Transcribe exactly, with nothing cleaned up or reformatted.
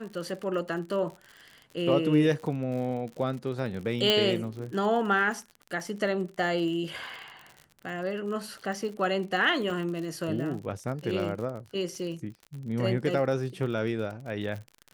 Entonces, por lo tanto... Eh, ¿Toda tu vida es como cuántos años? ¿veinte? Eh, no sé. No, más, casi treinta y... Para ver, unos casi cuarenta años en Venezuela. Uh, bastante, eh, la verdad. Eh, sí. sí. Me imagino treinta... que te habrás hecho la vida allá.